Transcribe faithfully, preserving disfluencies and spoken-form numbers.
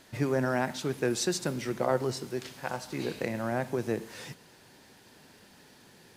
who interacts with those systems, regardless of the capacity that they interact with it.